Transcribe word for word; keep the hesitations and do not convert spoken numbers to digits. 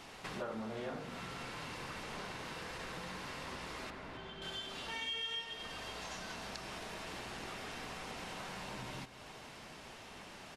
la armonía.